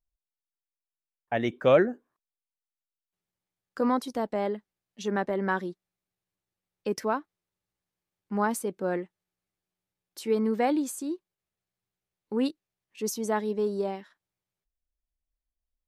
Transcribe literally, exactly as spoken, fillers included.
À l'école. Comment tu t'appelles? Je m'appelle Marie. Et toi? Moi, c'est Paul. Tu es nouvelle ici? Oui, je suis arrivée hier.